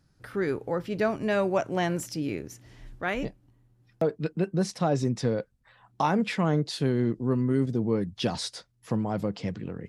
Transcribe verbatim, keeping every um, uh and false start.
crew, or if you don't know what lens to use, right? Yeah. So th th this ties into, I'm trying to remove the word just from my vocabulary.